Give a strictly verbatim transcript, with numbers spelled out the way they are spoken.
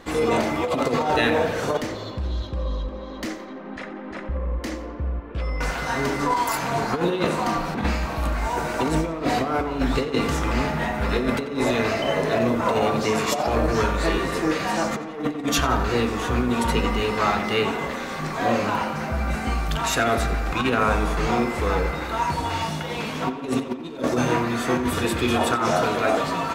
Dan really, it's been grinding days, man. Every day is a, a new day, every day is a struggle, every day is a, we trying to live, so many niggas take it day by day. Um, shout out to B I, you feel me, for, you feel me, for the studio time, cause like,